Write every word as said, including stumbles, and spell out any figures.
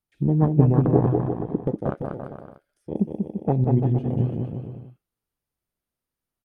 Mama, mama, mama, chyba tak. Co ona mi liczy?